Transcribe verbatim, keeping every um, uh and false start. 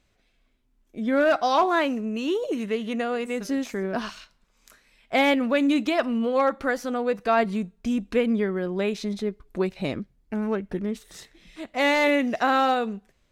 you're all I need, you know, and it's so just true. Ugh. And when you get more personal with God, you deepen your relationship with him. Oh my goodness. And um